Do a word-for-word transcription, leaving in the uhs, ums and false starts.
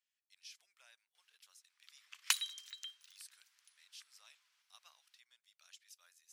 In Schwung bleiben und etwas in Bewegung bringen. Dies können Menschen sein, aber auch Themen wie beispielsweise